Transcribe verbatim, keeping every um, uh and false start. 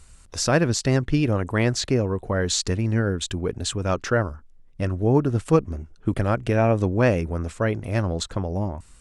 The sight of a stampede on a grand scale requires steady nerves to witness without tremor, and woe to the footman who cannot get out of the way when the frightened animals come along.